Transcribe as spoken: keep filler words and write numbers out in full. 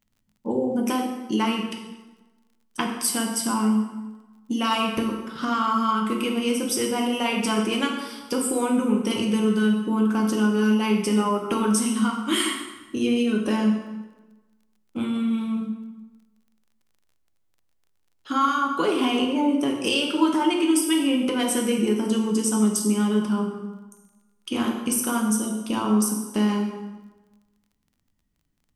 ओ मतलब लाइट। अच्छा अच्छा। लाइट। हाँ हाँ, क्योंकि भैया सबसे पहले लाइट जाती है ना, तो फोन ढूंढते हैं इधर उधर, फोन कहाँ चला गया, लाइट जलाओ, टॉर्च जलाओ। यही होता है। हम्म। हाँ, कोई है ही नहीं अभी तक। एक वो था लेकिन उसमें हिंट वैसा दे दिया था जो मुझे समझ नहीं आ रहा था। क्या इसका आंसर क्या हो सकता है?